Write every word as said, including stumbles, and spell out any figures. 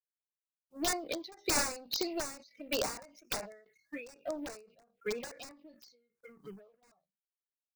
When interfering, two waves can be added together to create a wave of greater amplitude than either one.